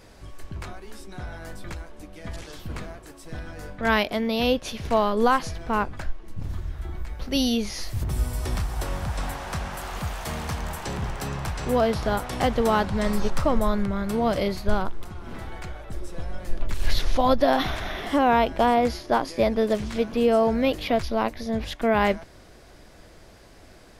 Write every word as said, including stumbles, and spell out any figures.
Right, and the eighty-four, last pack. Please. What is that? Edouard Mendy, come on man, what is that? It's fodder. Alright guys, that's the end of the video. Make sure to like and subscribe.